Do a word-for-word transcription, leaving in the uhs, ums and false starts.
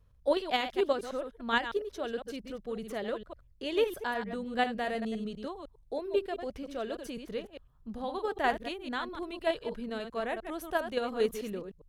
ওই একই বছর মার্কিনী চলচ্চিত্র পরিচালক এলিস আর ডুঙ্গান দ্বারা নির্মিত অম্বিকাপথী চলচ্চিত্রে ভগবতারকে নাম ভূমিকায় অভিনয় করার প্রস্তাব দেওয়া হয়েছিল।